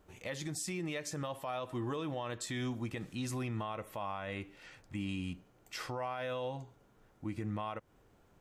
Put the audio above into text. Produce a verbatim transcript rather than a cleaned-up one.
As you can see in the X M L file, if we really wanted to, we can easily modify the trial. We can modify